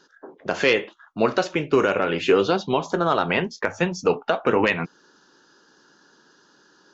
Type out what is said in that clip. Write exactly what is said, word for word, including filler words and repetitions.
De fet, moltes pintures religioses mostren elements que sens dubte provenen